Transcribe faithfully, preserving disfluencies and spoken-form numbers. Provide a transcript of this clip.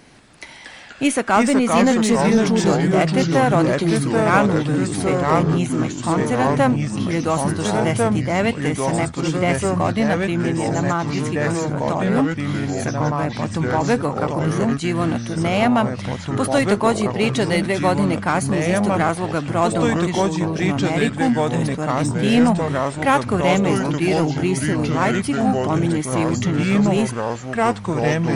Isak Albeniz inače bio čudo od deteta, roditelji su ga rano uveli u svet pijanizma i koncerata. hiljadu osamsto šezdeset devete. sa nepunih deset godina primljen je na Madridski konservatorijum, sa koga je potom pobegao kako bi zarađivao na turnejama. Postoji takođe i priča da je dve godine kasnije iz istog razloga brodom otišao u Južnu Ameriku, to jest u Argentinu. Kratko vreme je studirao u Briselu i Lajpcigu, pominje se i učenikov list.